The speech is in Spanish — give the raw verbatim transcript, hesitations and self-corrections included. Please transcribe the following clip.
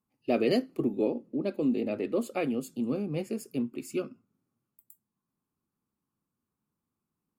La vedette purgó una condena de dos años y nueve meses en prisión.